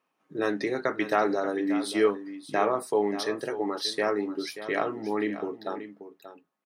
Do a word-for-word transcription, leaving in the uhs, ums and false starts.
L'antiga capital de la divisió d'Aba fou un centre comercial i industrial molt important.